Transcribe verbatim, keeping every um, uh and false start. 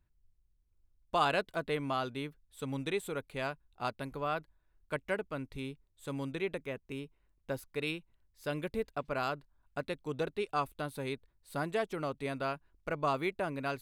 ਭਾਰਤ ਅਤੇ ਮਾਲਦੀਵ ਸਮੁੰਦਰੀ ਸੁਰੱਖਿਆ, ਆਤੰਕਵਾਦ, ਕੱਟੜਪੰਥੀ, ਸਮੁੰਦਰੀ ਡਕੈਤੀ, ਤਸਕਰੀ, ਸੰਗਠਿਤ ਅਪਰਾਧ ਅਤੇ ਕੁਦਰਤੀ ਆਫ਼ਤਾਂ ਸਹਿਤ ਸਾਂਝਾ ਚੁਣੌਤੀਆਂ ਦਾ ਪ੍ਰਭਾਵੀ ਢੰਗ ਨਾਲ